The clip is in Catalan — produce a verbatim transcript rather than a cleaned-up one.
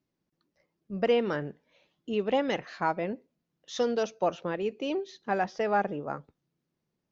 Bremen i Bremerhaven són dos ports marítims a la seva riba.